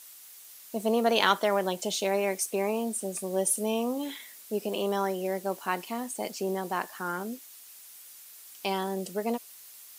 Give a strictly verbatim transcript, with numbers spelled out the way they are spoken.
If anybody out there would like to share your experiences listening, you can email a year ago podcast at gmail dot com. And we're going to